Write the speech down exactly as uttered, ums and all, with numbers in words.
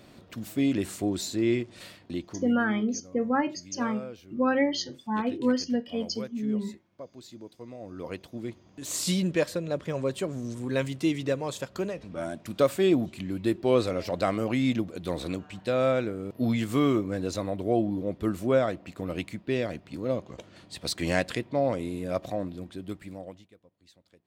étouffer les fossés, les The mines, the white tank water supply was located here. Pas possible autrement, on l'aurait trouvé. Si une personne l'a pris en voiture, vous, vous l'invitez évidemment à se faire connaître. Ben, tout à fait, ou qu'il le dépose à la gendarmerie, dans un hôpital, euh, où il veut, ben, dans un endroit où on peut le voir, et puis qu'on le récupère, et puis voilà, quoi. C'est parce qu'il y a un traitement et à prendre. Donc depuis vendredi qu'il n'a pas pris son traitement.